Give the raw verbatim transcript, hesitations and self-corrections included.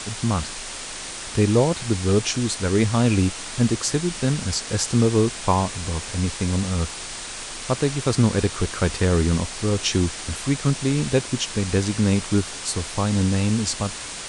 and mud. They laud the virtues very highly, and exhibit them as estimable far above anything on earth. But they give us no adequate criterion of virtue, and frequently that which they designate with so fine a name is but